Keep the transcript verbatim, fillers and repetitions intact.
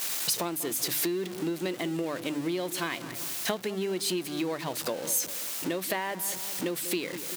Responses to food, movement, and more in real time, helping you achieve your health goals. No fads, no fear.